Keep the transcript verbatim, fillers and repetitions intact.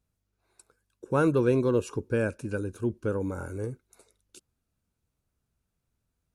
Quando vengono scoperti dalle truppe romane,